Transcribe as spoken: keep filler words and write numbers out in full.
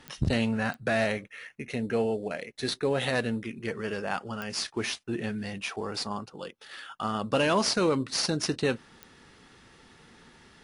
thing, that bag, it can go away. Just go ahead and get rid of that when I squish the image horizontally. Uh, but I also am sensitive